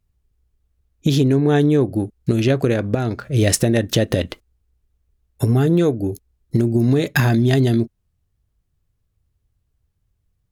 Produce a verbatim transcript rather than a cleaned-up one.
Haihi n'omwanya ogu nooja kureba banka eya Standard Chartered. Omwanya ogu nigumwe aha myanya